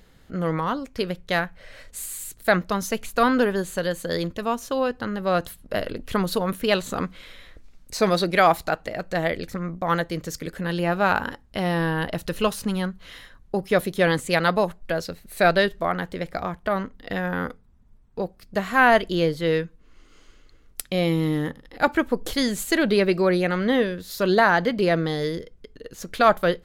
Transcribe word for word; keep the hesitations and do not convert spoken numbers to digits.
normalt till vecka femton sexton då det visade sig inte vara så, utan det var ett kromosomfel som, som var så gravt att det, att det här liksom barnet inte skulle kunna leva eh, efter förlossningen. Och jag fick göra en sen abort, alltså föda ut barnet i vecka arton. Eh, och det här är ju, eh, apropå kriser och det vi går igenom nu, så lärde det mig såklart vad